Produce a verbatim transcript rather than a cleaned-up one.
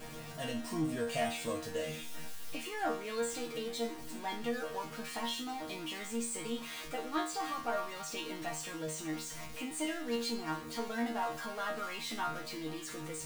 and improve your cash flow today. If you're a real estate agent, lender, or professional in Jersey City that wants to help our real estate investor listeners, consider reaching out to learn about collaboration opportunities with this